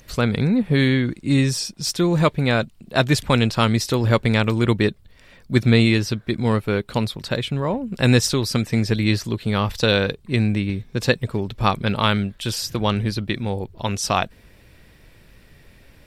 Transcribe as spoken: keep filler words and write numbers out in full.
Fleming, who is still helping out, at this point in time, he's still helping out a little bit with me as a bit more of a consultation role. And there's still some things that he is looking after in the, the technical department. I'm just the one who's a bit more on site.